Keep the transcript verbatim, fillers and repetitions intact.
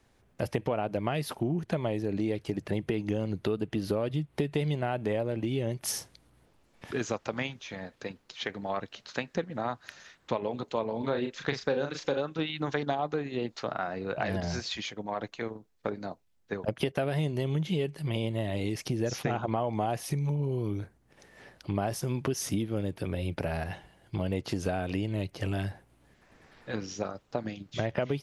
As temporadas mais curtas, mas ali aquele trem pegando todo episódio e ter terminado ela ali antes. Exatamente, é, tem, chega uma hora que tu tem que terminar. Tu alonga, tu alonga, e tu fica esperando, esperando e não vem nada, e aí, tu, ah, eu, aí é. eu desisti. Chega uma hora que eu falei, não, deu. É porque tava rendendo muito dinheiro também, né? Aí eles quiseram Sim. farmar o máximo, o máximo possível, né, também, pra monetizar ali, né, aquela... Exatamente. Mas acaba que